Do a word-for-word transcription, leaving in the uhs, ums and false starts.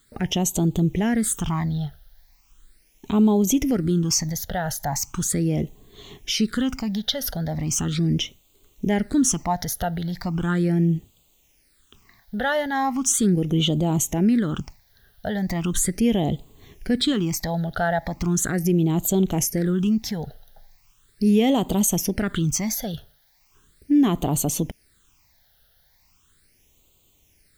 această întâmplare stranie. Am auzit vorbindu-se despre asta, spuse el, și cred că ghicesc unde vrei să ajungi. Dar cum se poate stabili că Brian... Brian a avut singur grijă de asta, milord, îl întrerupse Tyrell, căci el este omul care a pătruns azi dimineață în castelul din Kew. El a tras asupra prințesei? N-a tras asupra